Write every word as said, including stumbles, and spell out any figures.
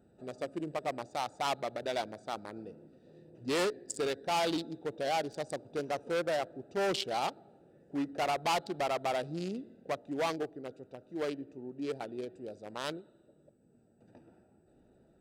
tunasafiri mpaka masaa saba badala ya masaa manne. Je, serikali iko tayari sasa kutenga fedha ya kutosha kuikarabati barabara hii kwa kiwango kinachotakiwa ili turudie hali yetu ya zamani?